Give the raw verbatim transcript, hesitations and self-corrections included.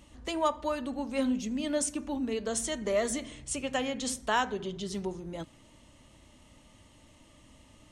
Tem o apoio do governo de Minas, que por meio da SEDESE, Secretaria de Estado de Desenvolvimento